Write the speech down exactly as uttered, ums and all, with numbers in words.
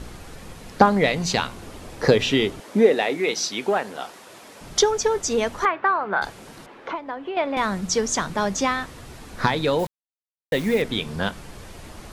当然想，可是越来越习惯了。中秋节快到了，看到月亮就想到家，还有的月饼呢。